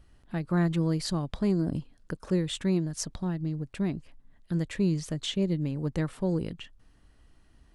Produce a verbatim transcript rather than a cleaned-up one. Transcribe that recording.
I gradually saw plainly the clear stream that supplied me with drink, and the trees that shaded me with their foliage.